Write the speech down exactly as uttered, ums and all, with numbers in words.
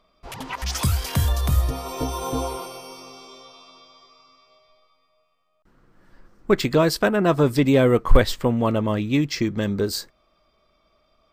What you guys, found another video request from one of my YouTube members.